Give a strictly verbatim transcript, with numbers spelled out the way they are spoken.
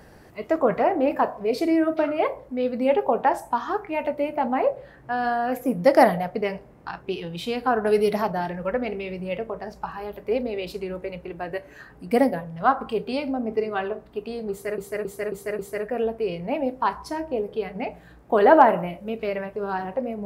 එතකොට මේ වේශ නිරූපණය මේ විදිහට කොටස් පහක් යටතේ තමයි සිද්ධ කරන්නේ. අපි දැන් අපි විෂය කරුණ විදිහට හදාරනකොට මෙන්න මේ විදිහට කොටස් පහ යටතේ මේ වේශ නිරූපණය පිළිබඳ ඉගෙන ගන්නවා. අපි කෙටියෙන් මම මෙතනින් වල කෙටියෙන් විස්තර විස්තර විස්තර විස්තර විස්තර කරලා තියෙන්නේ මේ පච්චා කියලා කියන්නේ කොළ වර්ණය. මේ පේන මැති ඔයාලට මේ